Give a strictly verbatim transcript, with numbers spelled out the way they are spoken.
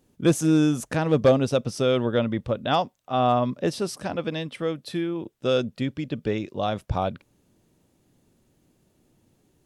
This is kind of a bonus episode we're going to be putting out. Um, it's just kind of an intro to the Doopy Debate live podcast.